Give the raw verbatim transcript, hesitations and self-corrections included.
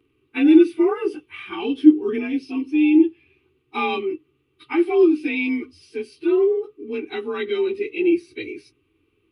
And then as far as how to organize something, um, I follow the same system whenever I go into any space.